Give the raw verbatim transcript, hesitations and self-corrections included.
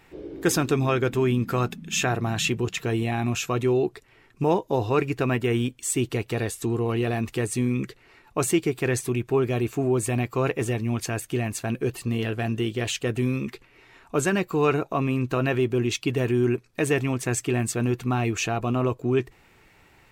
Köszöntöm hallgatóinkat, Sármási Bocskai János vagyok. Ma a Hargita megyei Székelykeresztúrról jelentkezünk. A székelykeresztúri polgári fúvózenekar ezernyolcszázkilencvenötnél vendégeskedünk. A zenekar, amint a nevéből is kiderül, ezernyolcszázkilencvenöt májusában alakult,